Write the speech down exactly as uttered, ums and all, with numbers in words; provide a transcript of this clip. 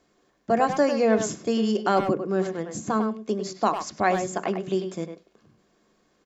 But after a year of steady upward movement, something stocks prices are inflated.